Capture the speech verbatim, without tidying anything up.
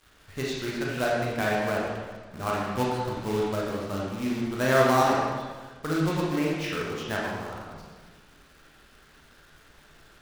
history such as that in Gaia, not in books composed by those non-views, but they are liars, but in the book of nature, which never lies.